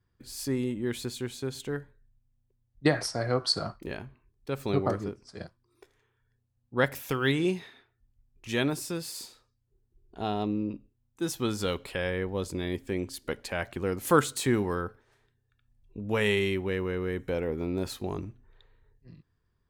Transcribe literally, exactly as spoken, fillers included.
see your sister's sister? Yes, I hope so. Yeah, definitely worth it. Yeah. Rec three, Genesis. Um, this was okay. It wasn't anything spectacular. The first two were way, way, way, way better than this one.